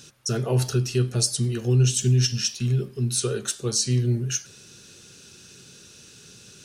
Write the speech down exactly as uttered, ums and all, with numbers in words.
Sein Auftritt hier passt zum ironisch-zynischen Stil und zur expressiven Spielweise.